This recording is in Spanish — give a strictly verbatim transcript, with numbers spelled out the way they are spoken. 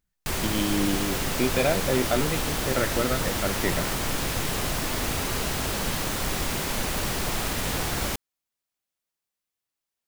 Y literal, el- al único que recuerdan es al que gana.